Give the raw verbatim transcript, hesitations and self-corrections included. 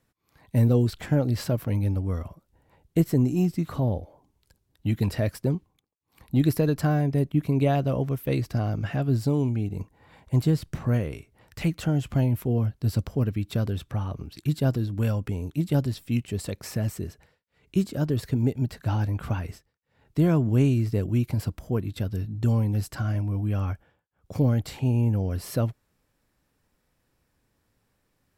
and those currently suffering in the world. It's an easy call. You can text them. You can set a time that you can gather over FaceTime, have a Zoom meeting, and just pray. Take turns praying for the support of each other's problems, each other's well-being, each other's future successes, each other's commitment to God and Christ. There are ways that we can support each other during this time where we are quarantined or self